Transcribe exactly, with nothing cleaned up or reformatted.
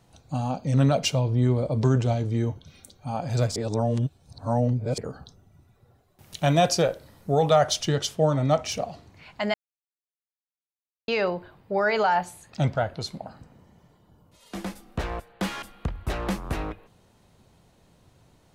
Uh, in a nutshell view, a bird's eye view, uh, as I say, Rome, Rome, that's here. And that's it. Worldox G X four in a nutshell. And then you worry less and practice more.